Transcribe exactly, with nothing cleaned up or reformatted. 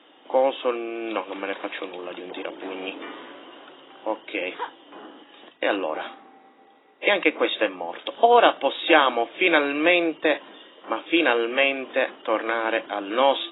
Coso, no, non me ne faccio nulla di un tirapugni. Ok. E allora? E anche questo è morto. Ora possiamo finalmente, ma finalmente, tornare al nostro